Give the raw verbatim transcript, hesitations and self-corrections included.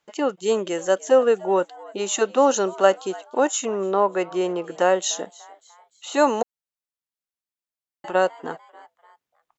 Платил деньги за целый год и еще должен платить очень много денег дальше. Все можно обратно.